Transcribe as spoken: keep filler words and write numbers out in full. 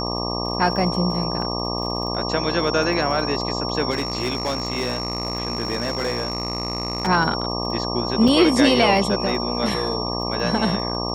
हाँ कंचनजंगा। अच्छा मुझे बता दे कि हमारे देश की सबसे बड़ी झील कौन सी है? ऑप्शन तो देना ही पड़ेगा। हाँ जिस स्कूल से तू नीर पढ़ के आई झील है है वैसे ऑप्शन नहीं तो। दूंगा तो मजा नहीं आएगा।